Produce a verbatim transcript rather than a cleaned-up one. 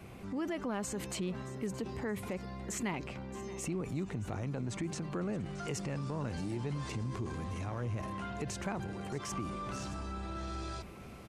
with a glass of tea is the perfect snack. See what you can find on the streets of Berlin, Istanbul, and even Thimphu in the hour ahead. It's Travel with Rick Steves.